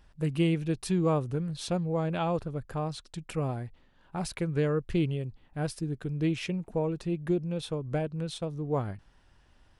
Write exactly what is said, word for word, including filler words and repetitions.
They gave the two of them some wine out of a cask to try, asking their opinion as to the condition, quality, goodness or badness of the wine.